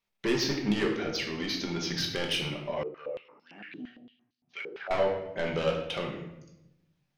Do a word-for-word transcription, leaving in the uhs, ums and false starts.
Basic Neopets released in this expansion are the Ryu, the Tao, and the Tony.